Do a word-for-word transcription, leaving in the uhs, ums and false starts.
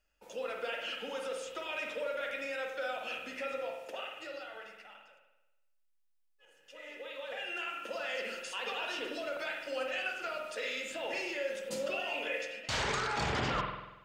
Quarterback who is a starting quarterback in the N F L because of a popularity contest. Wait, wait, wait. Cannot play starting quarterback for an N F L team. So, he is garbage.